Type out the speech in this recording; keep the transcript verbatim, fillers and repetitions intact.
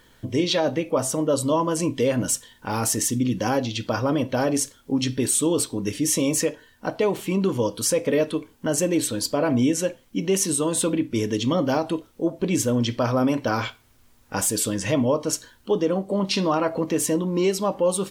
Desde a adequação das normas internas, a acessibilidade de parlamentares ou de pessoas com deficiência, até o fim do voto secreto nas eleições para a mesa e decisões sobre perda de mandato ou prisão de parlamentar. As sessões remotas poderão continuar acontecendo mesmo após o